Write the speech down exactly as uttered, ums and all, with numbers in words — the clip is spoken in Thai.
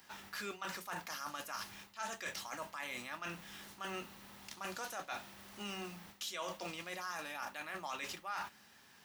คือมันคือฟันกรามมาจ้ะถ้าถ้าเกิดถอนออกไปอย่างเงี้ยมันมันมันก็จะแบบอืมเคี้ยวตรงนี้ไม่ได้เลยอ่ะดังนั้นหมอเลยคิดว่า